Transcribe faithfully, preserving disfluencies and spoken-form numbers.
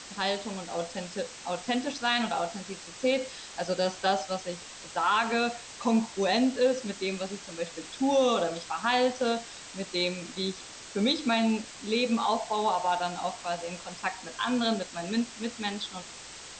Haltung und authentisch, authentisch sein oder Authentizität, also dass das, was ich sage, kongruent ist mit dem, was ich zum Beispiel tue oder mich verhalte, mit dem, wie ich für mich mein Leben aufbaue, aber dann auch quasi in Kontakt mit anderen, mit meinen Mitmenschen und